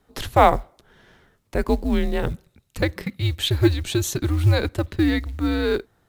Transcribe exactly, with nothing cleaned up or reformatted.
trwa tak ogólnie. Tak i przechodzi przez różne etapy jakby